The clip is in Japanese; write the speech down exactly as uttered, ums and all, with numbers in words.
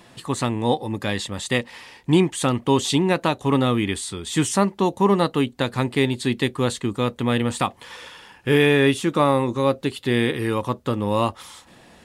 彦さんをお迎えしまして、妊婦さんと新型コロナウイルス、出産とコロナといった関係について詳しく伺ってまいりました。えー、いっしゅうかん伺ってきて、えー、分かったのは